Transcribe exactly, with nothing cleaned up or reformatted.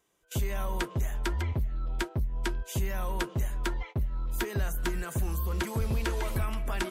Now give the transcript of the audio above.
Share out there. Share out there. Fellas, dinner phones on you and we know a company.